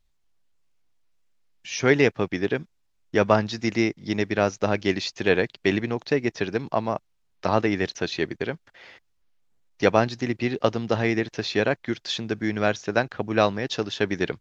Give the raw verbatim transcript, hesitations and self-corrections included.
Şöyle yapabilirim. Yabancı dili yine biraz daha geliştirerek belli bir noktaya getirdim ama daha da ileri taşıyabilirim. Yabancı dili bir adım daha ileri taşıyarak yurt dışında bir üniversiteden kabul almaya çalışabilirim.